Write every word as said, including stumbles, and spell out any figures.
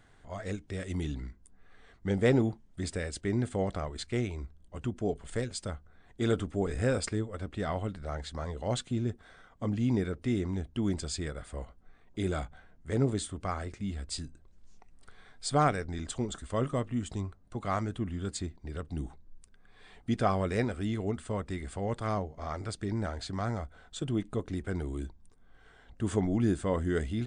og alt derimellem. Men hvad nu, hvis der er et spændende foredrag i Skagen, og du bor på Falster, eller du bor i Haderslev, og der bliver afholdt et arrangement i Roskilde, om lige netop det emne, du interesserer dig for? Eller hvad nu, hvis du bare ikke lige har tid? Svaret er den elektroniske folkeoplysning, programmet du lytter til netop nu. Vi drager land og rige rundt for at dække foredrag og andre spændende arrangementer, så du ikke går glip af noget. Du får mulighed for at høre hele